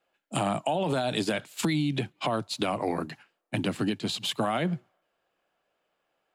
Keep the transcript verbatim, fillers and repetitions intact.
Uh, all of that is at freed hearts dot org. And don't forget to subscribe.